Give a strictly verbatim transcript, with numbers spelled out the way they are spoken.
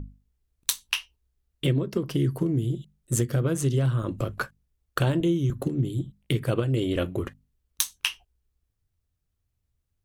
Emotoka ikumi zikaba ziri aha mpaka kandi eikumi ekaba neiragura.